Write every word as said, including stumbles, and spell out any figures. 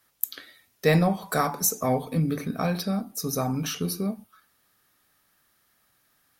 Dennoch gab es auch im Mittelalter Zusammenschlüsse.